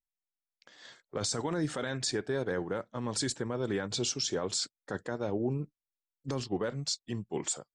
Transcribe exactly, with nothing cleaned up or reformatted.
La segona diferència té a veure amb el sistema d'aliances socials que cada un dels governs impulsa.